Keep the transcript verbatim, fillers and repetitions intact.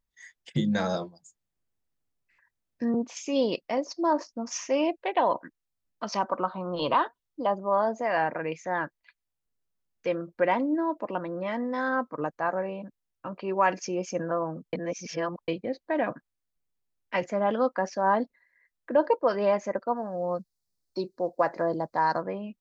y nada más. Mm, Sí, es más, no sé, pero, o sea, por lo general, las bodas se realizan temprano, por la mañana, por la tarde, aunque igual sigue siendo en decisión de ellos, pero al ser algo casual, creo que podría ser como tipo cuatro de la tarde.